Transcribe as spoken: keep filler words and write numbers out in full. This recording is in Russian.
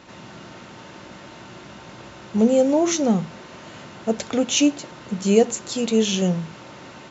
мне нужно отключить детский режим